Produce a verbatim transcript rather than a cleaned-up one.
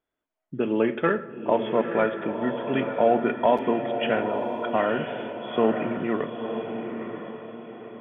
The latter also applies to virtually all the adult channel cards sold in Europe.